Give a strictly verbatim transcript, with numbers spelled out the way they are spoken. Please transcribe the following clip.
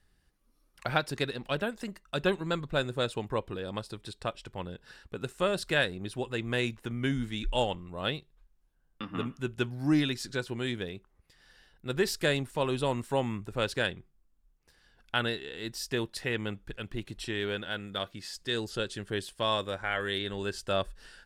I had to get it in. I don't think I don't remember playing the first one properly. I must have just touched upon it. But the first game is what they made the movie on, right? Mm-hmm. The, the the really successful movie. Now this game follows on from the first game, and it, it's still Tim and and Pikachu, and and like he's still searching for his father Harry and all this stuff.